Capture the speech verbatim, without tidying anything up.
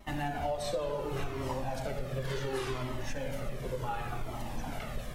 And then also we have the aspect of the visual training for people to buy.